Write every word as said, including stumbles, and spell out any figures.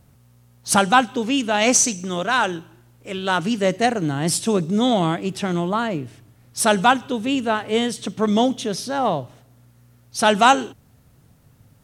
Salvar tu vida es ignorar la vida eterna. Es to ignore eternal life. Salvar tu vida es to promote yourself. Salvar